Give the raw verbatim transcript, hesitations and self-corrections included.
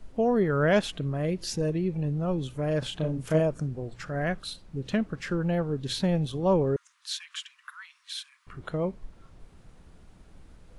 Poirier estimates that even in those vast unfathomable tracts, the temperature never descends lower than sixty degrees, said Procope.